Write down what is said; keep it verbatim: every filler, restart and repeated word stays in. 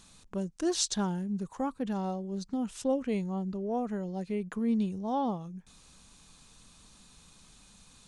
But this time the crocodile was not floating on the water like a greeny log.